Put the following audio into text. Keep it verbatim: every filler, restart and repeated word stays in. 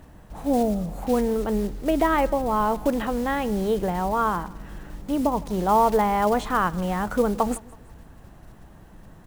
โหคุณมันไม่ได้ปะวะคุณทำหน้าอย่างนี้อีกแล้วอ่ะนี่บอกกี่รอบแล้วว่าฉากเนี้ยคือมันต้อง